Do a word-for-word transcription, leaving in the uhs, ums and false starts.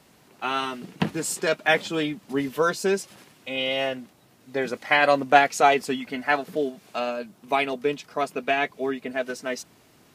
Um, this step actually reverses, and there's a pad on the back side, so you can have a full uh, vinyl bench across the back, or you can have this nice